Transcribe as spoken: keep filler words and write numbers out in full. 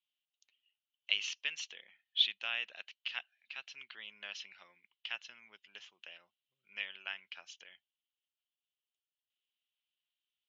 A spinster, she died at Cat Catton Green Nursing Home, Catton with Littledale, near Lancaster.